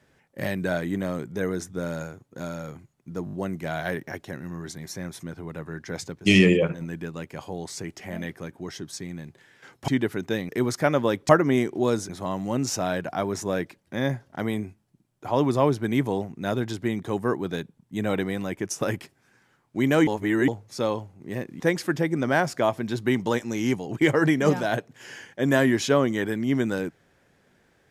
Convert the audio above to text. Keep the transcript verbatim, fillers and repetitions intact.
And, uh, you know, there was the uh, the one guy, I, I can't remember his name, Sam Smith or whatever, dressed up as yeah, Satan, yeah, yeah. and they did like a whole satanic like worship scene and two different things. It was kind of like, part of me was, so on one side, I was like, eh, I mean, Hollywood's always been evil. Now they're just being covert with it. You know what I mean? Like, it's like, we know you'll be evil. So yeah, thanks for taking the mask off and just being blatantly evil. We already know yeah. that. And now you're showing it. And even the,